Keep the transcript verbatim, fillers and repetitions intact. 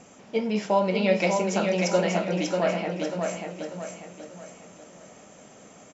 In before meaning you're guessing something's gonna happen before it happens.